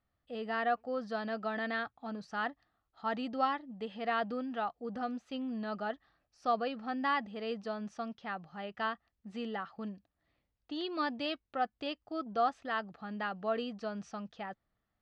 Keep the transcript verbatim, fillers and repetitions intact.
एघारको जनगणनाअनुसार हरिद्वार, देहरादुन र उधमसिंह नगर सबैभन्दा धेरै जनसङ्ख्या भएका जिल्ला हुन्, तीमध्ये प्रत्येकको दस लाखभन्दा बढी जनसङ्ख्या छ।